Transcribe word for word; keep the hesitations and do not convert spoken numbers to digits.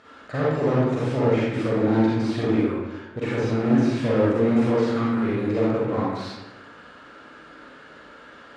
Cut the length of the floor before the Manton studio, which was an immense affair of reinforced concrete in the upper box.